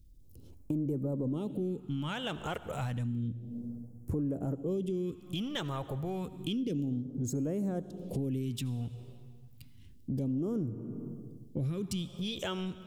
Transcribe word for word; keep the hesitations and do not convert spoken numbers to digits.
inde baba mako malam arɗo Adamu, pulla arɗojo inna mako bo inde mum Zulaihat kolejo. Ngam non o hawti ƴi'am